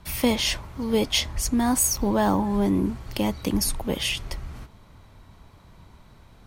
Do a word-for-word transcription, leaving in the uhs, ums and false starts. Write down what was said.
Fish which smells well when getting squished.